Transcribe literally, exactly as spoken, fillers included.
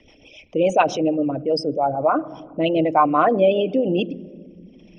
သတင်းစာရှင်းလင်းပွဲမှာပြောဆိုသွားတာပါ။နိုင်ငံတကာမှာဉာဏ်ရည်တုနည်း